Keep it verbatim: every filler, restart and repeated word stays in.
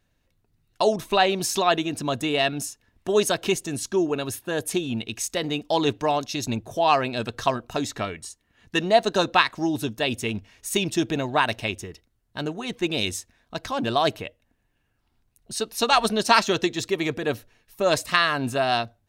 Old flames sliding into my D Ms. Boys I kissed in school when I was thirteen, extending olive branches and inquiring over current postcodes. The never go back rules of dating seem to have been eradicated. And the weird thing is, I kind of like it. So, so that was Natasha, I think, just giving a bit of first-hand uh,